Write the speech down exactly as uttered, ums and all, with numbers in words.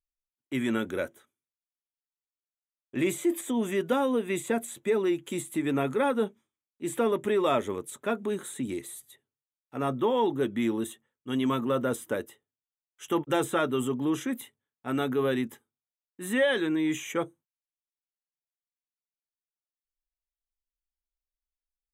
и виноград. Лисица увидала, висят спелые кисти винограда, и стала прилаживаться, как бы их съесть. Она долго билась, но не могла достать. Чтоб досаду заглушить, она говорит: «Зелено еще».